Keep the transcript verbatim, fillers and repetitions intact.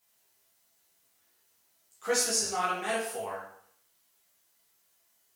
Christmas is not a metaphor.